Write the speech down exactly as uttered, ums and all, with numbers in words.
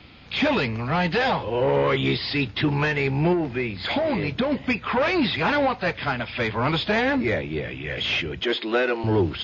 Killing Rydell. Oh, you see too many movies. Tony, man. Don't be crazy. I don't want that kind of favor, understand? Yeah, yeah, yeah, sure. Just let him loose.